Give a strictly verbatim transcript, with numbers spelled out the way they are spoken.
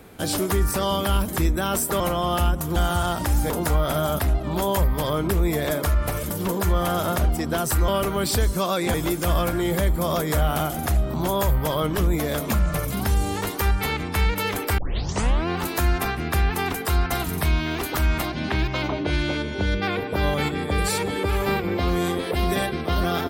اشو بی طاقتی دست راحت و مامانوی مومتی دست نار با شکایلی دارنی حکایت مامانوی